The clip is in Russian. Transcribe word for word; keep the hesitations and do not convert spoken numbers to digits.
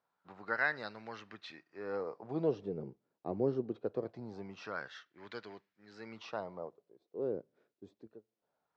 выгорание, оно может быть э, вынужденным, а может быть, которое ты не замечаешь. И вот это вот незамечаемая вот эта история, то есть ты как